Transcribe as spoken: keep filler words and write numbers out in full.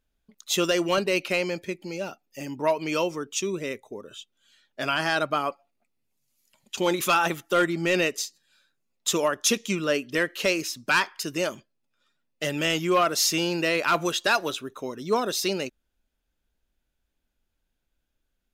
till they one day came and picked me up and brought me over to headquarters. And I had about twenty-five, thirty minutes to articulate their case back to them. And man, you ought to seen they, I wish that was recorded. You ought to seen they